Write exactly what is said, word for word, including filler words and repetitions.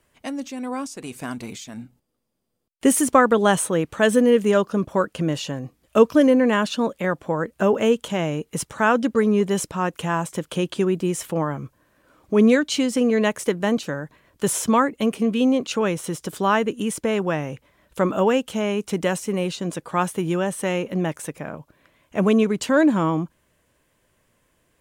and the Generosity Foundation. This is Barbara Leslie, President of the Oakland Port Commission. Oakland International Airport, O A K, is proud to bring you this podcast of K Q E D's Forum. When you're choosing your next adventure, the smart and convenient choice is to fly the East Bay Way, from O A K to destinations across the U S A and Mexico. And when you return home,